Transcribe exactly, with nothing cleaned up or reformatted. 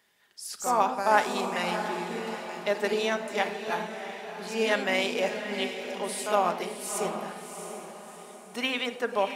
Skapa i mig, Gud, ett rent hjärta. Ge mig ett nytt och stadigt sinne. Driv inte bort